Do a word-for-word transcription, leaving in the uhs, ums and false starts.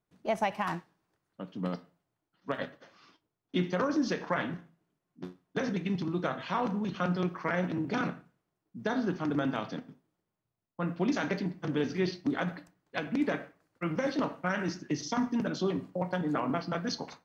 Yes, I can. Not too bad. Right. If terrorism is a crime, let's begin to look at how do we handle crime in Ghana. That is the fundamental thing. When police are getting investigations, we agree that prevention of crime is, is something that is so important in our national discourse.